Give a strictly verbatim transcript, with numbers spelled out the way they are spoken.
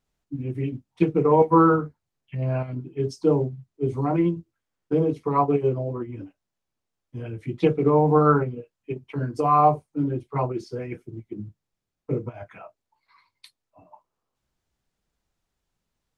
And if you tip it over and it still is running, then it's probably an older unit. And if you tip it over and it, it turns off, then it's probably safe and you can put it back up.